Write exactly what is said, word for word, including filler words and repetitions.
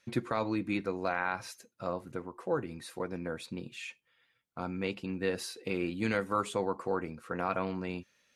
to probably be the last of the recordings for the nurse niche. I'm making this a universal recording for not only